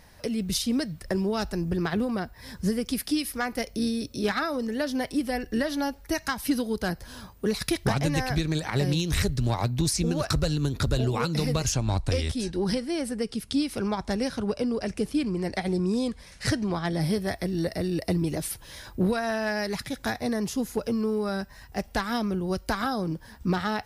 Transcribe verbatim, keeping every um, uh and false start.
اللي باش يمد المواطن بالمعلومه زاد كيف كيف معناتها يعاون اللجنه اذا اللجنه تقع في ضغوطات. والحقيقه وعدد كبير من الاعلاميين خدموا على الدوسي من قبل من قبل وعندهم برشا معطيات اكيد. وهذا زاد كيف كيف المعطى الاخر وانه الكثير من الاعلاميين خدموا على هذا الملف. والحقيقه انا نشوف انه التعامل والتعاون مع